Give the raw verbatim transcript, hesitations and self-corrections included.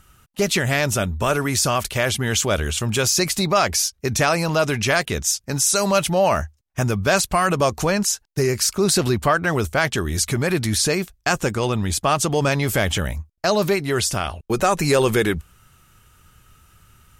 Get your hands on buttery soft cashmere sweaters from just sixty bucks, Italian leather jackets, and so much more. And the best part about Quince, they exclusively partner with factories committed to safe, ethical, and responsible manufacturing. Elevate your style without the elevated...